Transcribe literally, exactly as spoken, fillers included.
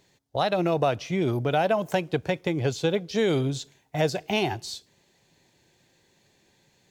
Well, I don't know about you, but I don't think depicting Hasidic Jews as ants